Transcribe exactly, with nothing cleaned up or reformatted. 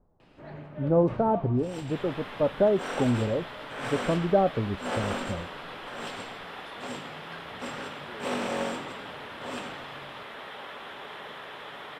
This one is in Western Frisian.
No saterdei wurdt op it partijkongres de kandidatenlist vaststeld.